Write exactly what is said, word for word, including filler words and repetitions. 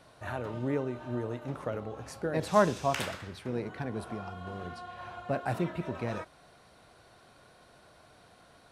I had a really, really incredible experience. It's hard to talk about because it's really, it kind of goes beyond words, but I think people get it.